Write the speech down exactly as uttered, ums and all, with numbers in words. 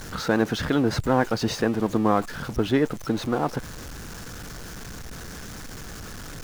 zijn er verschillende spraakassistenten op de markt, gebaseerd op kunstmatige